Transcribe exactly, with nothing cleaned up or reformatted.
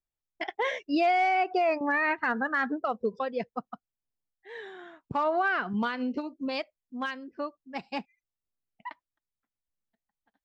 เย้เก่งมากถามตั้งนานเพิ่งตอบถูกข้อเดียวเพราะว่ามันทุกเม็ดมันทุกเม็ด